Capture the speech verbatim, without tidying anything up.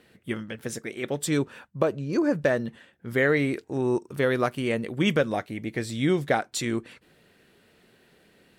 you haven't been physically able to, but you have been very, very lucky, and we've been lucky because you've got to